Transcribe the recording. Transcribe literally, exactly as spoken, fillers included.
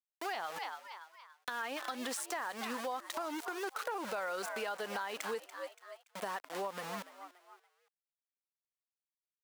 Well, I understand you walked home from the Crowburrows the other night with that woman.